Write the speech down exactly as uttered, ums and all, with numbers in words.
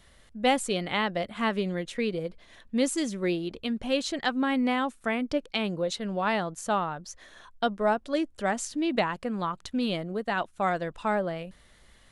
Bessie and Abbott having retreated, Missus Reed, impatient of my now frantic anguish and wild sobs, abruptly thrust me back and locked me in without farther parley.